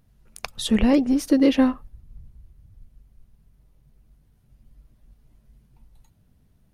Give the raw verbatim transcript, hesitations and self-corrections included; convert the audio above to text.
Cela existe déjà